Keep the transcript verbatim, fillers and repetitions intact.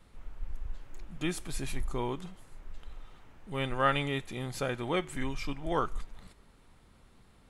this specific code, when running it inside the web view, should work.